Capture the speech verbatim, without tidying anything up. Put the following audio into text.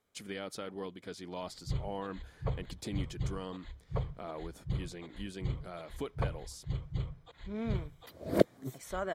of the outside world because he lost his arm and continued to drum uh, with using using uh, foot pedals. Hmm. I saw that